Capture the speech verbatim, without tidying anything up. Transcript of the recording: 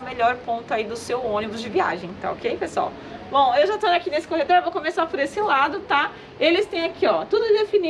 o melhor ponto aí do seu ônibus de viagem, tá ok, pessoal? Bom, eu já tô aqui nesse corredor, vou começar por esse lado, tá? Eles têm aqui, ó, tudo definido.